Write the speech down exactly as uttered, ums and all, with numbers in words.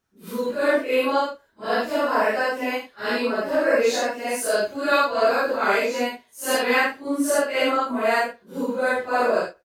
धुपगड तेमक मध्य भारतांतले आनी मध्य प्रदेशांतले सतपुरा पर्वतमाळेचें सगळ्यांत उंच तेमक म्हळ्यार धुपगड पर्वत.